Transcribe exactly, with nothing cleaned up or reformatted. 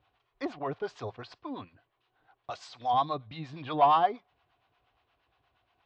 is worth a silver spoon. A swarm of bees in July